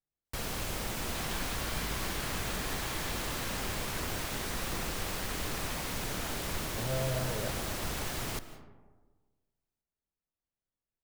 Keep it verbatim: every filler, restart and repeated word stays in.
Äh, ja.